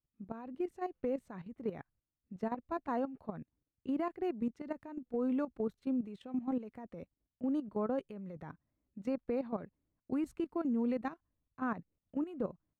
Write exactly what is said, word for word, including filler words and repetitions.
ᱵᱟᱨᱜᱮᱥᱟᱭ ᱯᱮ ᱥᱟᱹᱦᱤᱛ ᱨᱮᱭᱟᱜ ᱡᱟᱨᱯᱟ ᱛᱟᱭᱚᱢ ᱠᱷᱚᱱ ᱤᱨᱟᱠ ᱨᱮ ᱵᱤᱪᱟᱹᱨ ᱟᱠᱟᱱ ᱯᱳᱭᱞᱳ ᱯᱚᱥᱪᱤᱢ ᱫᱤᱥᱚᱢ ᱦᱚᱲ ᱞᱮᱠᱟᱛᱮ ᱩᱱᱤ ᱜᱚᱲᱚᱭ ᱮᱢ ᱞᱮᱫᱟ ᱡᱮ ᱯᱮ ᱦᱚᱲ ᱦᱩᱭᱤᱥᱠᱤ ᱠᱚ ᱧᱩ ᱞᱮᱫᱟ ᱟᱨ ᱩᱱᱤ ᱫᱚ